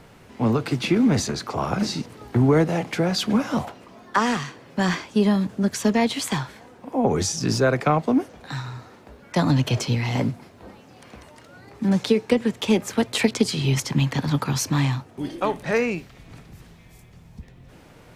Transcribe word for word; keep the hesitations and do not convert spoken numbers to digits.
Well, look at you, Missus Claus. You wear that dress well. Ah, well, you don't look so bad yourself. Oh, is, is that a compliment? Oh, don't let it get to your head. Look, you're good with kids. What trick did you use to make that little girl smile? Oh, hey.